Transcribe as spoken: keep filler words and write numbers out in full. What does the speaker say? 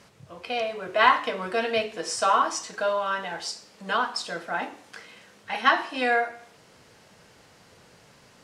Okay, we're back and we're going to make the sauce to go on our not stir fry. I have here